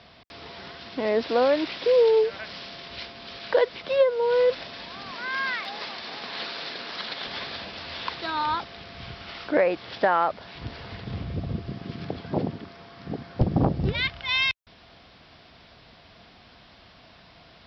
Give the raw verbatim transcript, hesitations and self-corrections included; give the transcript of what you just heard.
There's Lauren skiing. Good skiing, Lauren. Stop. Great stop.